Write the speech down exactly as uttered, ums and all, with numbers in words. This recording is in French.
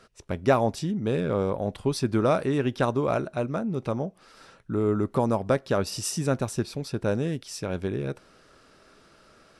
c'est pas garanti, mais euh, entre ces deux-là et Ricardo Al- Allman notamment, le, le cornerback qui a réussi six interceptions cette année et qui s'est révélé être